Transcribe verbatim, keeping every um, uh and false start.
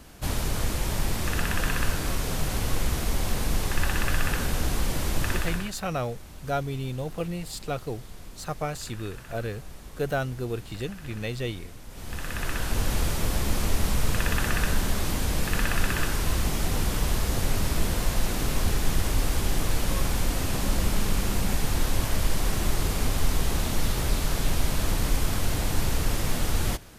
फोथायनि सानाव गामिनि न'फोरनि सिथ्लाखौ साफा सिबो आरो गोदान गोबोरखिजों लिरनाय जायो।